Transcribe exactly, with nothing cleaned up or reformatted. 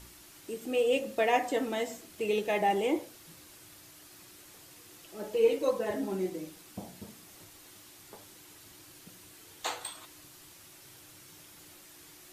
इसमें एक बड़ा चम्मच तेल का डालें और तेल को गर्म होने दें।